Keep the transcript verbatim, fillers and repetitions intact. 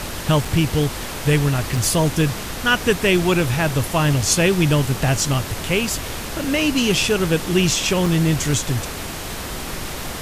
health people. They were not consulted. Not that they would have had the final say. We know that that's not the case. But maybe you should have at least shown an interest in